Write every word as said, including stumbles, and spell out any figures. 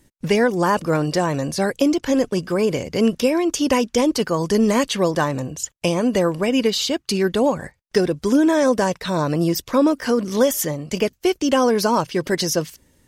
Their lab-grown diamonds are independently graded and guaranteed identical to natural diamonds, and they're ready to ship to your door. Go to Blue Nile dot com and use promo code LISTEN to get fifty dollars off your purchase of